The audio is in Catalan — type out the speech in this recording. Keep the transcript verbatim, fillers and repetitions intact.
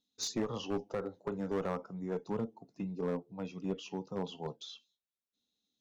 Si resulta guanyadora la candidatura que obtingui la majoria absoluta dels vots.